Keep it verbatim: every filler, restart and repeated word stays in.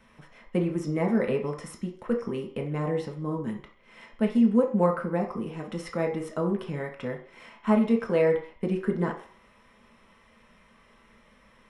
that he was never able to speak quickly in matters of moment, but he would more correctly have described his own character had he declared that he could not